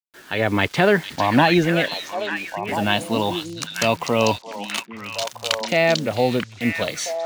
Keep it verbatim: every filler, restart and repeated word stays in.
I got my tether. Well, I'm not using it. It's a nice little Velcro tab to hold it in place.